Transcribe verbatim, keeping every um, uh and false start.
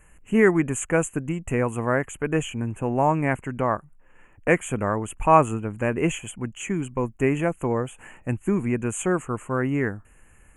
Here we discussed the details of our expedition until long after dark. Exodar was positive that Ishis would choose both Dejah Thoris and Thuvia to serve her for a year.